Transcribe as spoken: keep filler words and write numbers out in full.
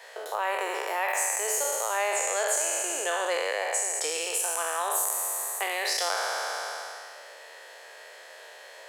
Apply to the ex. This applies, let's say you know that your ex is dating someone else and you're starting.